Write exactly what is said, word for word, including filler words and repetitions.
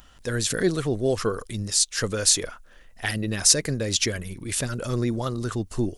There is very little water in this traversia, and in our second day's journey we found only one little pool.